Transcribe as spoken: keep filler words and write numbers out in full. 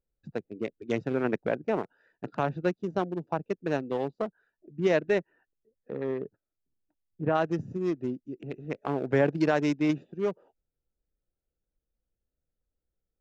Ge gençlerden örnek verdik ama karşıdaki insan bunu fark etmeden de olsa bir yerde, eee, iradesini de o verdiği iradeyi değiştiriyor.